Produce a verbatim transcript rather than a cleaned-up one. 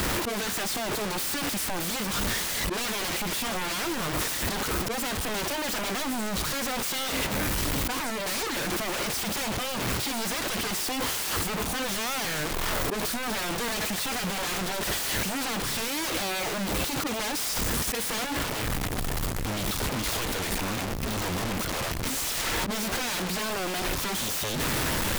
conversation autour de ceux qui font vivre l'art et la culture en Inde. Donc, dans un premier temps, j'aimerais bien que vous vous présentiez par vous-même pour expliquer un peu qui vous êtes et quels sont vos projets euh, autour euh, de la culture et de l'art. Donc, je vous en prie, euh, qui commence? Stéphane? Le micro est avec moi, devant moi, donc voilà. N'hésitez pas à bien le mettre proche ici.